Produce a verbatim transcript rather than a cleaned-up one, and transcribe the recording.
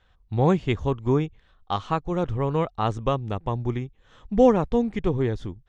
মই শেষত গৈ আশা কৰা ধৰণৰ আচবাব নাপাম বুলি বৰ আতংকিত হৈ আছোঁ।